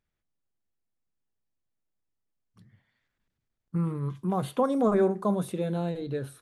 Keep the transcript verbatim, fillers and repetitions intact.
うん、まあ人にもよるかもしれないです